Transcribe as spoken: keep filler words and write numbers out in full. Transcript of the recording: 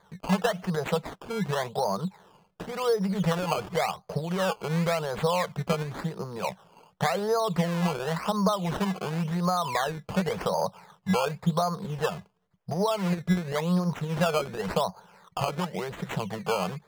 처갓집에서 치킨 교환권, 피로해지기 전에 맞자 고려은단에서 비타민C 음료, 반려동물 한바구음 울지마 마이텟에서 멀티밤 이 종, 무한 리필 명륜 진사갈비에서 가족 외식 상품권,